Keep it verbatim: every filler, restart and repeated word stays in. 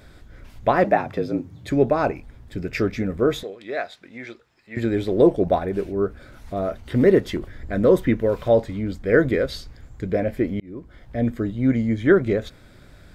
by baptism to a body, to the church universal, yes, but usually usually there's a local body that we're uh, committed to, and those people are called to use their gifts to benefit you, and for you to use your gifts